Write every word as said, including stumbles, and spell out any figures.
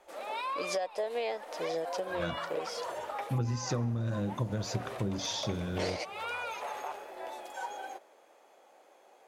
Exatamente, exatamente, é isso. Mas isso é uma conversa que depois... Uh...